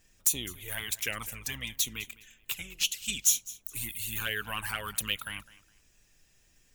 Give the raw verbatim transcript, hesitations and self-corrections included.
Two, he hires Jonathan Demme to make Caged Heat. He, he hired Ron Howard to make Ram.